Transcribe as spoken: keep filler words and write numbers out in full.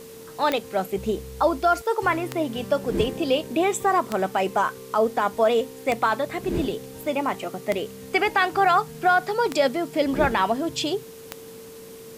अनेक प्रसिद्धि आउ दर्शक माने से गीत को देथिले ढेर सारा भल पाइबा आउ तापरे से पाद थापिथिले सिनेमा जगत रे। तेबे तांकर प्रथम डेब्यू फिल्म रो नाम होछि